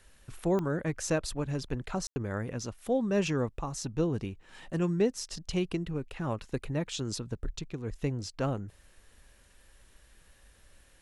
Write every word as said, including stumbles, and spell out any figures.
The former accepts what has been customary as a full measure of possibility and omits to take into account the connections of the particular things done.